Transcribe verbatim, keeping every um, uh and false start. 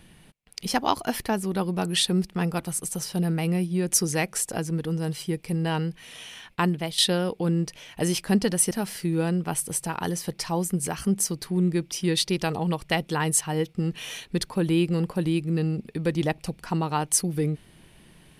Ich habe auch öfter so darüber geschimpft, mein Gott, was ist das für eine Menge hier zu sechst, also mit unseren vier Kindern an Wäsche. Und also ich könnte das jetzt führen, was es da alles für tausend Sachen zu tun gibt. Hier steht dann auch noch Deadlines halten, mit Kollegen und Kolleginnen über die Laptop-Kamera zuwinken.